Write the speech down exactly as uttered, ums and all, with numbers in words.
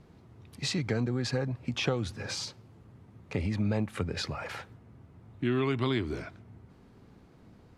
You see a gun to his head? He chose this. Okay, he's meant for this life. You really believe that?